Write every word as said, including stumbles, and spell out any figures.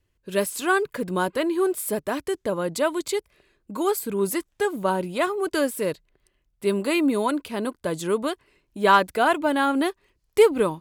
Restaurant خدماتن ہُنٛد سطح تہٕ توجہ وٕچھتھ گوس روٗزتھ تہ واریاہ متٲثر۔ تم گٔیہ میون کھینک تجربہٕ یادگار بناونہٕ تہ برٛونٛہہ۔